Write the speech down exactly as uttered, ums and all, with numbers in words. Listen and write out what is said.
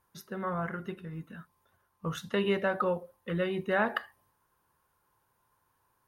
Sistema barrutik egitea, auzitegietako helegiteak